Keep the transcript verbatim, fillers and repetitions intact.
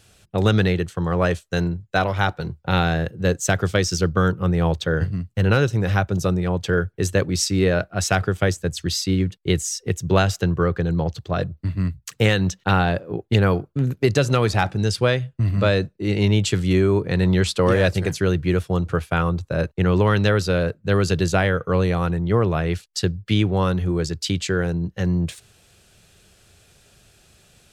eliminated from our life, then that'll happen. Uh, that sacrifices are burnt on the altar. Mm-hmm. And another thing that happens on the altar is that we see a, a sacrifice that's received. It's it's blessed and broken and multiplied. Mm-hmm. And, uh, you know, it doesn't always happen this way, mm-hmm. but in each of you and in your story, yeah, I think right. it's really beautiful and profound that, you know, Lauren, there was a there was a desire early on in your life to be one who was a teacher and and